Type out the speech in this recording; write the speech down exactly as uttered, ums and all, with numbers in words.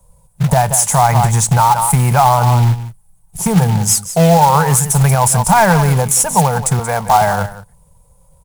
that's trying to just not feed on humans? Or is it something else entirely that's similar to a vampire,